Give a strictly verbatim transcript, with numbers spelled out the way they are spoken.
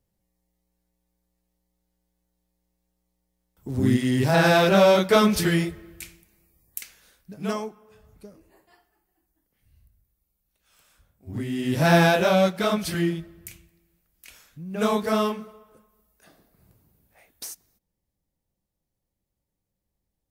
We had a gum tree. No. We had a gum tree. No gum.